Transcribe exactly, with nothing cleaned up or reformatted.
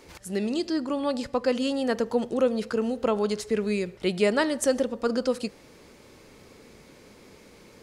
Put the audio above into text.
Знаменитую игру многих поколений на таком уровне в Крыму проводят впервые. Региональный центр по подготовке